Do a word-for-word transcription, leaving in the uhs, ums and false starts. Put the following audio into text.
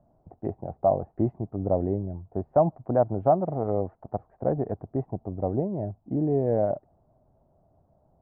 песня осталась песней поздравлением. То есть самый популярный жанр в татарской эстраде — это песни поздравления или